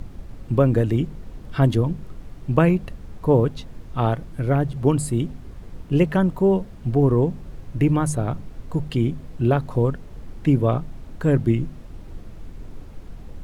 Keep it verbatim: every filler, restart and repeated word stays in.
ᱵᱟᱝᱜᱟᱞᱤ, ᱦᱟᱡᱚᱝ, ᱵᱟᱭᱤᱴ, ᱠᱳᱪ ᱟᱨ ᱨᱟᱡᱽᱵᱚᱝᱥᱤ ᱞᱮᱠᱟᱱ ᱠᱚ ᱵᱳᱨᱳ, ᱰᱤᱢᱟᱥᱟ, ᱠᱩᱠᱤ, ᱞᱟᱠᱷᱚᱨ, ᱛᱤᱣᱟ, ᱠᱟᱨᱵᱤ,